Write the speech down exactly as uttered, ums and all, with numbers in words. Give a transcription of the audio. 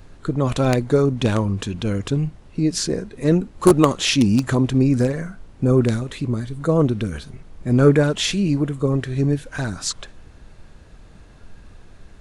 Could not I go down to Durton, he had said, and could not she come to me there? No doubt he might have gone to Durton, and no doubt she would have gone to him if asked.